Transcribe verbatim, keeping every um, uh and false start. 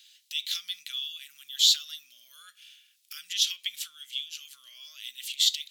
they come and go, and when you're selling more, I'm just hoping for reviews overall, and if you stick